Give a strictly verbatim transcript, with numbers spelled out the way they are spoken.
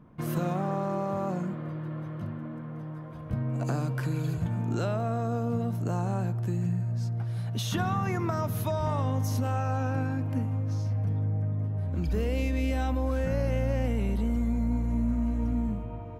Thought I could love like this, show you my faults like this, and baby I'm waiting.